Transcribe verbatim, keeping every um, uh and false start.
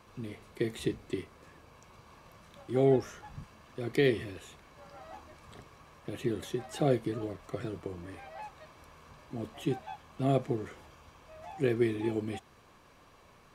niin keksittiin jous ja keihäs. Ja sillä sitten saikin ruokka helpommin. Mutta sitten naapurireviiri omista